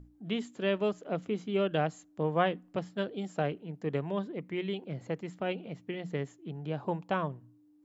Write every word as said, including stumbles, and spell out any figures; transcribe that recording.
These travels aficionados provide personal insight into the most appealing and satisfying experiences in their hometown.